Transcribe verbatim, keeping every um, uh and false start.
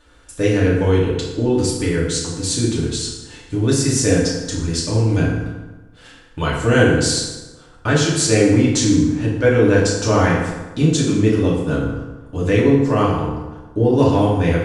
They had avoided all the spears of the suitors. Ulysses said to his own men, "My friends, I should say we two had better let drive into the middle of them, or they will crown all the harm they have